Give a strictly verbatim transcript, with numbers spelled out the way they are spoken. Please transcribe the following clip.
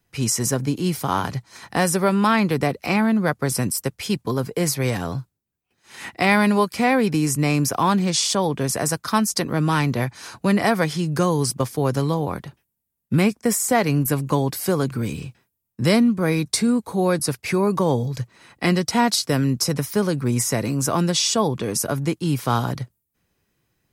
pieces of the ephod, as a reminder that Aaron represents the people of Israel. Aaron will carry these names on his shoulders as a constant reminder whenever he goes before the Lord. Make the settings of gold filigree. Then braid two cords of pure gold and attach them to the filigree settings on the shoulders of the ephod.